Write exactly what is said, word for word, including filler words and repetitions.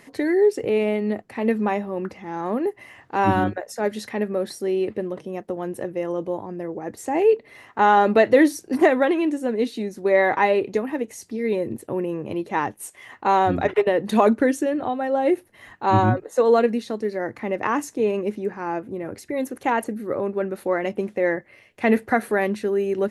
Shelters in kind of my hometown. Um, Hmm. so I've just kind of mostly been looking at the ones available on their website. Um, but there's running into some issues where I don't have experience owning any cats. Um, Hmm. I've been a dog person all my life. Hmm. Um, so a lot of these shelters are kind of asking if you have, you know, experience with cats, if you've owned one before, and I think they're kind of preferentially looking